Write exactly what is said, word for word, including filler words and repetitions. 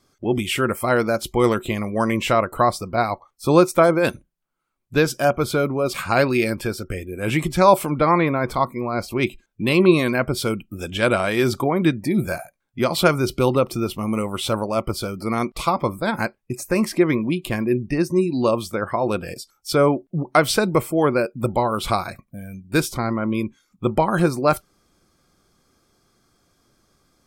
we'll be sure to fire that spoiler cannon warning shot across the bow. So let's dive in. This episode was highly anticipated. As you can tell from Donnie and I talking last week, naming an episode The Jedi is going to do that. You also have this build up to this moment over several episodes, and on top of that, it's Thanksgiving weekend, and Disney loves their holidays. So I've said before that the bar is high, and this time, I mean, the bar has left